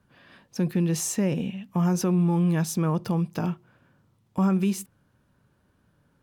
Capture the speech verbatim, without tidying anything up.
som kunde se, och han såg många små tomtar, och han visste